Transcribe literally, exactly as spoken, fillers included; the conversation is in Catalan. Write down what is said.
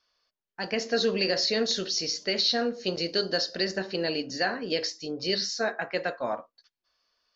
Aquestes obligacions subsisteixen fins i tot després de finalitzar i extingir-se aquest acord.